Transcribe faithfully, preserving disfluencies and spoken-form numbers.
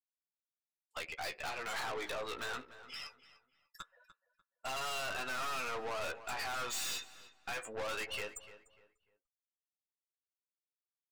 Like, I, I don't know how he does it, man. Uh, and then I don't know what. I have, I have what a kid.